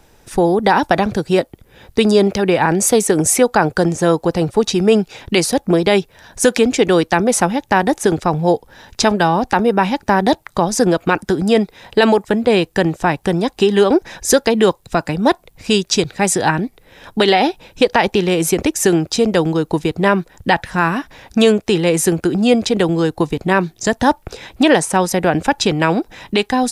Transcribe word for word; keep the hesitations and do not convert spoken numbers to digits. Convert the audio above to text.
phố đã và đang thực hiện. Tuy nhiên, theo đề án xây dựng siêu cảng Cần Giờ của Thành phố Hồ Chí Minh đề xuất mới đây, dự kiến chuyển đổi tám mươi sáu héc ta đất rừng phòng hộ, trong đó tám mươi ba héc ta đất có rừng ngập mặn tự nhiên là một vấn đề cần phải cân nhắc kỹ lưỡng giữa cái được và cái mất khi triển khai dự án. Bởi lẽ, hiện tại tỷ lệ diện tích rừng trên đầu người của Việt Nam đạt khá, nhưng tỷ lệ rừng tự nhiên trên đầu người của Việt Nam rất thấp, nhất là sau giai đoạn phát triển nóng, đề cao